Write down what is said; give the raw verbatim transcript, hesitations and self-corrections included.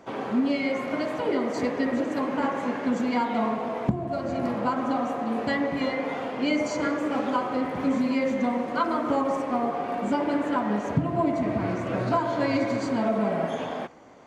Nie stresując się tym, że są tacy, którzy jadą pół godziny w bardzo ostrym tempie, jest szansa dla tych, którzy jeżdżą amatorsko. Zachęcamy, spróbujcie Państwo, warto jeździć na rowerach.